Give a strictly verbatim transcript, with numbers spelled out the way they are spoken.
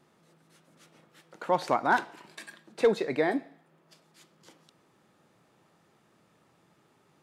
across like that, tilt it again,